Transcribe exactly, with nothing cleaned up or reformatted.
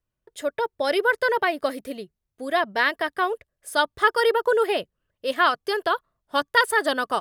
ଛୋଟ ପରିବର୍ତ୍ତନ ପାଇଁ କହିଥିଲି, ପୂରା ବ୍ୟାଙ୍କ୍ ଆକାଉଣ୍ଟ ସଫା କରିବାକୁ ନୁହେଁ! ଏହା ଅତ୍ୟନ୍ତ ହତାଶାଜନକ।